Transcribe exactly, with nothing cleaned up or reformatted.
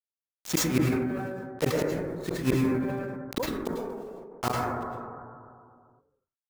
seguir, seguir, seguir, tudo. Ah.